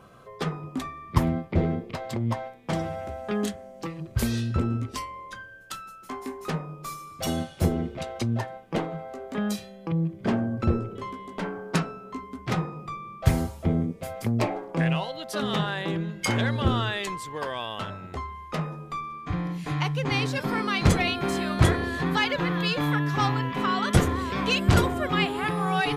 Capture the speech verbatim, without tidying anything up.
And all the time, their minds were on echinacea for my brain tumor, vitamin B for colon polyps, ginkgo for my hemorrhoids,